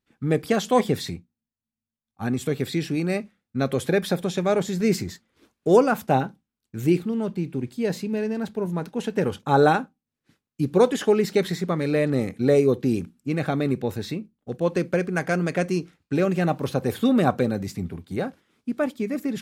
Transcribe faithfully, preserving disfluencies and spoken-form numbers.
Με ποια στόχευση? Αν η στόχευσή σου είναι να το στρέψεις αυτό σε βάρος της Δύσης. Όλα αυτά δείχνουν ότι η Τουρκία σήμερα είναι ένας προβληματικός εταίρος. Αλλά η πρώτη σχολή σκέψης, είπαμε, λένε, λέει ότι είναι χαμένη υπόθεση, οπότε πρέπει να κάνουμε κάτι πλέον για να προστατευτούμε απέναντι στην Τουρκία. Υπάρχει και η δεύτερη